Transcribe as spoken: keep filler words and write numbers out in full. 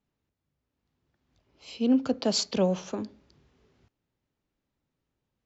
фильм катастрофа